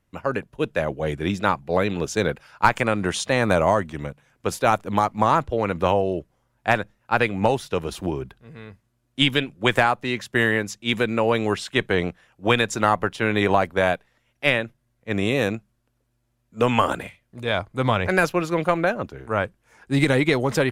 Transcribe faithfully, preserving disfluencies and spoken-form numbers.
heard it put that way, that he's not blameless in it. I can understand that argument, but stop. My my point of the whole, and I think most of us would, mm-hmm. even without the experience, even knowing we're skipping when it's an opportunity like that, and in the end, the money. Yeah, the money, and that's what it's going to come down to. Right. You know, you get one seventy.